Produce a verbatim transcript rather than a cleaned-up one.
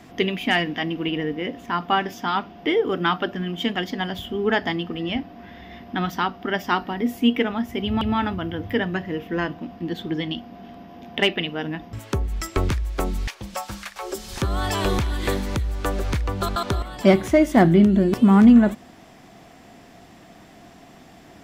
பத்து நிமிஷம் ஆகும் தண்ணி குடிக்கிறதுக்கு. சாப்பாடு சாப்பிட்டு ஒரு நாற்பத்தஞ்சு நிமிஷம் கழிச்சு நல்லா சூடாக தண்ணி குடிங்க. நம்ம சாப்பிட்ற சாப்பாடு சீக்கிரமாக செரிமானம் பண்ணுறதுக்கு ரொம்ப ஹெல்ப்ஃபுல்லாக இருக்கும் இந்த சுடுதண்ணி. ட்ரை பண்ணி பாருங்கள். எக்ஸசைஸ் அப்படின்றது மார்னிங்கில்